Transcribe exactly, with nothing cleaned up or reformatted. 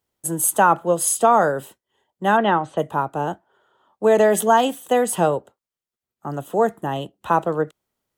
and stop, we'll starve. Now, now, said Papa. Where there's life, there's hope. On the fourth night, Papa repeated,